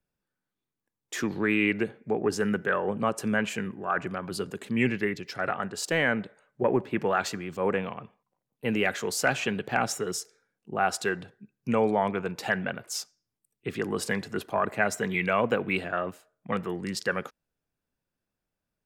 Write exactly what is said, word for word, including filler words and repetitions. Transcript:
to read what was in the bill, not to mention larger members of the community, to try to understand what would people actually be voting on. In the actual session to pass this lasted no longer than ten minutes. If you're listening to this podcast, then you know that we have one of the least democratic